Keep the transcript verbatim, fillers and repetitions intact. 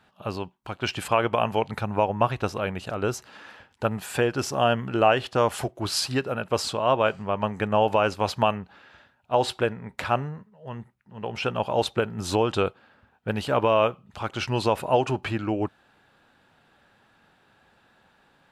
also praktisch die Frage beantworten kann, warum mache ich das eigentlich alles, dann fällt es einem leichter, fokussiert an etwas zu arbeiten, weil man genau weiß, was man ausblenden kann und unter Umständen auch ausblenden sollte. Wenn ich aber praktisch nur so auf Autopilot